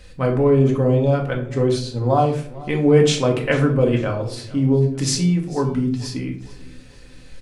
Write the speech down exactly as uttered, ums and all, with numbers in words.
My boy is growing up and rejoices in life, in which, like everybody else, he will deceive or be deceived.